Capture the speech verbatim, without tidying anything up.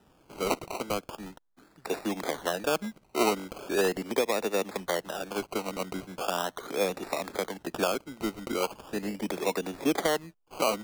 zwölfhundert des Jugendhaus Weingarten und äh, die Mitarbeiter werden von beiden Einrichtungen an diesem Tag äh, die Veranstaltung begleiten. Wir sind die Ersten, die das organisiert haben. Ein